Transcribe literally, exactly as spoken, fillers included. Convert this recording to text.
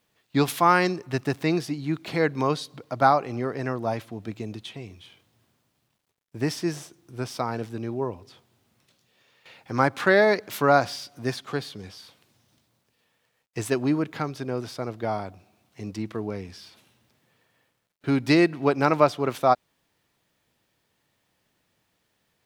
you'll find that the things that you cared most about in your inner life will begin to change. This is the sign of the new world. And my prayer for us this Christmas is that we would come to know the Son of God in deeper ways, who did what none of us would have thought.